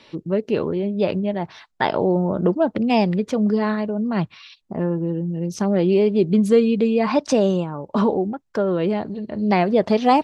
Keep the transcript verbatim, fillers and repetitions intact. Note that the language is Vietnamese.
với kiểu dạng như là tạo đúng là cái ngàn cái chông gai luôn mày. ừ, Xong rồi gì Binz đi hát chèo ồ mắc cười ha. Nào giờ thấy rap